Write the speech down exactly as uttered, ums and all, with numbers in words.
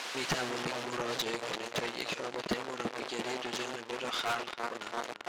می‌توانید مراجعه کنید تا یک رابطه مربیگری دوجانبه را خلق کند.